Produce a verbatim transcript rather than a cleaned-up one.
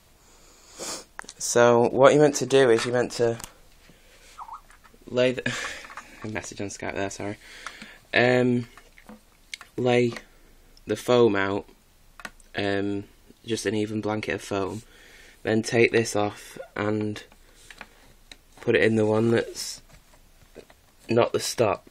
So what you're meant to do is you're meant to lay the message on Skype there, sorry. Um, lay the foam out, um, just an even blanket of foam. Then take this off and put it in the one that's not the stop.